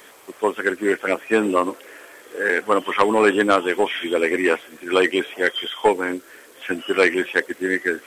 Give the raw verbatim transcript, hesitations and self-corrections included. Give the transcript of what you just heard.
pues, todo el sacrificio que están haciendo, ¿no? Eh, bueno, pues a uno le llena de gozo y de alegría sentir la Iglesia que es joven, sentir la Iglesia que tiene que